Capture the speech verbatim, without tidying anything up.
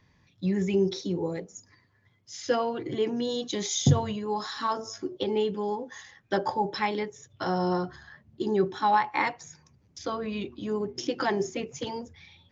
using keywords. So let me just show you how to enable the Copilots uh, in your Power Apps. So you, you click on settings